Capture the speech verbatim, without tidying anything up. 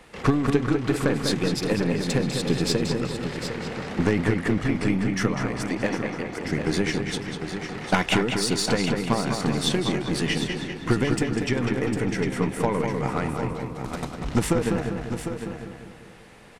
proved a good defense against enemy attempts to disable them. They could completely neutralize the enemy infantry positions. Accurate, sustained fire from the Soviet position prevented the German infantry from following behind them. The Ferdinand